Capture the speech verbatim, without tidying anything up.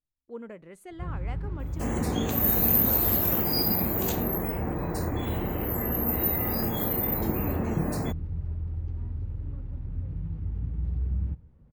உன்னோட ட்ரெஸ் எல்லாம் அழகா மடிச்சு